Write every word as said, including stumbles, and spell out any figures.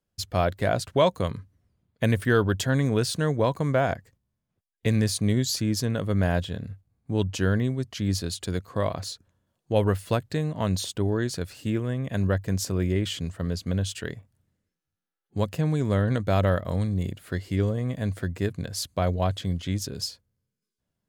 this podcast, welcome. And if you're a returning listener, welcome back. In this new season of Imagine, we'll journey with Jesus to the cross while reflecting on stories of healing and reconciliation from his ministry. What can we learn about our own need for healing and forgiveness by watching Jesus?